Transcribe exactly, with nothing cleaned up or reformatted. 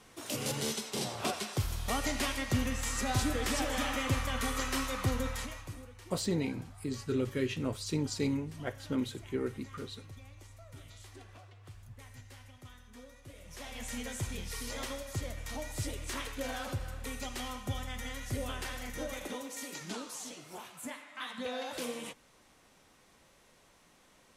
Ossining is the location of Sing Sing maximum security prison.